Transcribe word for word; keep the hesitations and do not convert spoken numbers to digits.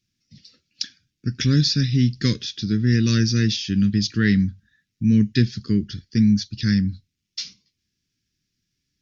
The closer he got to the realization of his dream, the more difficult things became.